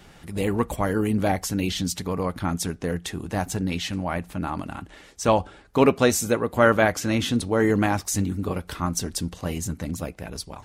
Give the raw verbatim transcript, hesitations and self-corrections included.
They're requiring vaccinations to go to a concert there too. That's a nationwide phenomenon. So go to places that require vaccinations, wear your masks, and you can go to concerts and plays and things like that as well.